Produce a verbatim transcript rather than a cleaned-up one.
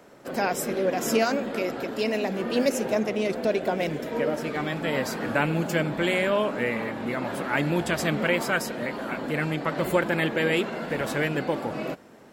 Esta celebración que, que tienen las MIPYMES y que han tenido históricamente. Que básicamente es, dan mucho empleo, eh, digamos, hay muchas empresas, eh, tienen un impacto fuerte en el P B I, pero se vende poco.